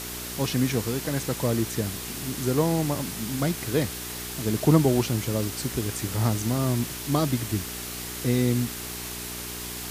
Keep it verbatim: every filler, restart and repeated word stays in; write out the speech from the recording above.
או שמישהו אחר ייכנס לקואליציה. זה לא, מה, מה יקרה? הרי לכולם ברור שהממשלה הזאת סופר יציבה, אז מה, מה הביג דיל?